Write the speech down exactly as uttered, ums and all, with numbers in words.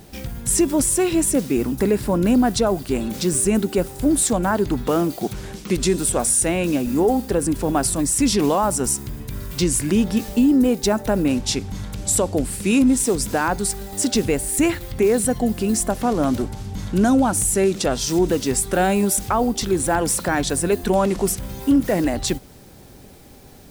Se você receber um telefonema de alguém dizendo que é funcionário do banco, pedindo sua senha e outras informações sigilosas, desligue imediatamente. Só confirme seus dados se tiver certeza com quem está falando. Não aceite ajuda de estranhos ao utilizar os caixas eletrônicos, internet